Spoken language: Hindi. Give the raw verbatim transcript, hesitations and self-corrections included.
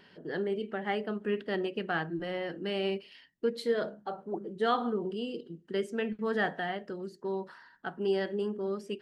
मेरी पढ़ाई कंप्लीट करने के बाद में मैं कुछ जॉब लूंगी, प्लेसमेंट हो जाता है तो उसको अपनी अर्निंग को